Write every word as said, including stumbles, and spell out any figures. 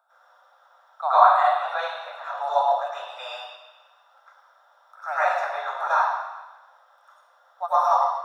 ก่อนหน้านี้ก็ยังเป็นทำตัวปกติดีใครจะไม่รู้ล่ะว่าเขา